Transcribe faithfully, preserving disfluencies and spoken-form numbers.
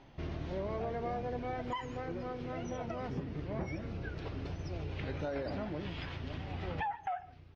Más, más, más, más, más, más, más. Ahí está ya.